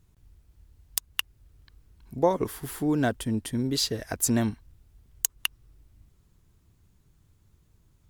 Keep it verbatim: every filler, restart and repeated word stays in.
Ball fufuo na tuntum bi hyɛ atena mu.